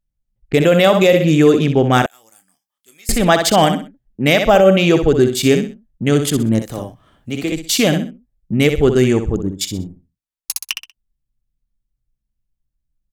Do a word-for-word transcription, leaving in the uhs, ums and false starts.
kendo ne oger gi yo imbo mar aorano. Jo-Misri machon ne paro ni yo podho chieng' ne ochung' ne tho, nikech chieng' ne podho yo podho chieng'.